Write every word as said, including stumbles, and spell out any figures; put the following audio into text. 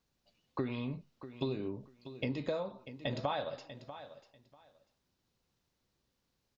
green, blue, indigo, and violet.